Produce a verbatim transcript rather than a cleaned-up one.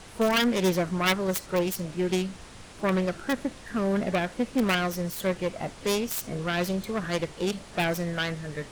Form, it is of marvelous grace and beauty, forming a perfect cone about fifty miles in circuit at base and rising to a height of eight thousand nine hundred